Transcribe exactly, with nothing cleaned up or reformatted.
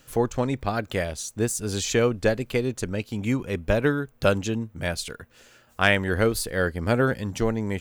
four twenty Podcast. This is a show dedicated to making you a better dungeon master. I am your host, Eric M. Hunter, and joining me